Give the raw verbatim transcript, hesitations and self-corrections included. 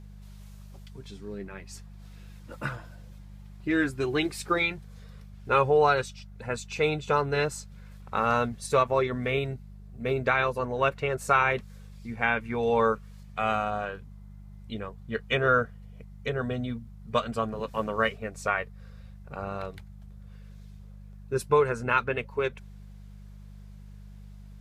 which is really nice. Here's the link screen. Not a whole lot has, has changed on this. Um, still have all your main main dials on the left hand side. You have your uh, you know, your inner inner menu buttons on the on the right hand side. Um, this boat has not been equipped